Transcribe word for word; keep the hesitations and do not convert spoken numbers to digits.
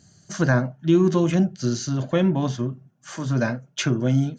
副堂刘作轩指使缓播处副处长邱文英